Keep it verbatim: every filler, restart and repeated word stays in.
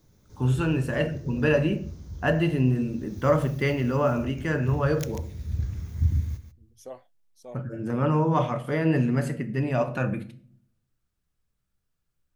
خصوصا ان ساعتها القنبله دي ادت ان ال- الطرف التاني اللي هو امريكا ان هو يقوى. صح صح. فكان زمان هو حرفيا اللي ماسك الدنيا اكتر بكتير.